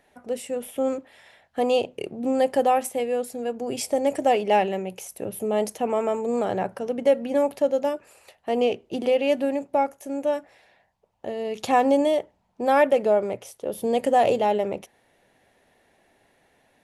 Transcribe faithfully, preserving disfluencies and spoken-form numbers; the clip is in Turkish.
yaklaşıyorsun? Hani bunu ne kadar seviyorsun ve bu işte ne kadar ilerlemek istiyorsun? Bence tamamen bununla alakalı. Bir de bir noktada da hani ileriye dönük baktığında e, kendini nerede görmek istiyorsun? Ne kadar ilerlemek